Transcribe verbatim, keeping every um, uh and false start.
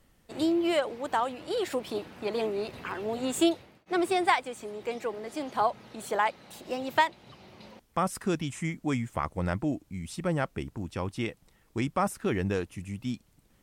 音乐、舞蹈与艺术品也令你耳目一新。那么现在就请您跟着我们的镜头一起来体验一番。巴斯克地区位于法国南部与西班牙北部交界，为巴斯克人的聚居地。